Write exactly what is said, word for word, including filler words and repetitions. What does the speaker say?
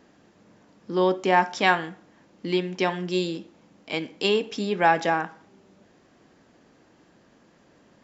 Low Thia Khiang Lim Tiong Ghee and A P Rajah